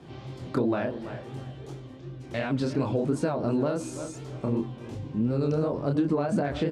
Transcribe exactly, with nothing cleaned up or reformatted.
Golett. And I'm just gonna hold this out unless... Um, no, no, no, no. Undo the last action.